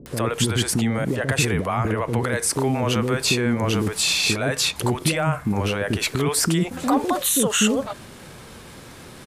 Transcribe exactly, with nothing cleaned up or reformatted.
To ale przede wszystkim jakaś ryba, ryba po grecku może być, może być śledź, kutia, może jakieś kluski. Kompot z suszu.